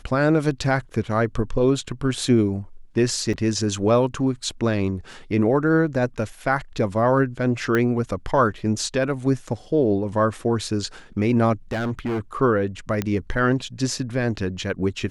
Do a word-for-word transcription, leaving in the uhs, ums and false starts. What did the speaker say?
plan of attack that I propose to pursue. This it is as well to explain, in order that the fact of our adventuring with a part instead of with the whole of our forces may not damp your courage by the apparent disadvantage at which it